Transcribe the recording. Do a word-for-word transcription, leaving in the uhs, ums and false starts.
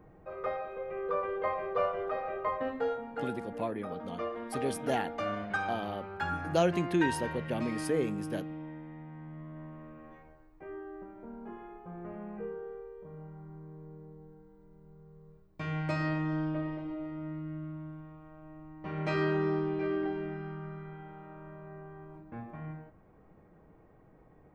political party and whatnot. So there's that. Uh, the other thing too is like what Jiaming is saying is that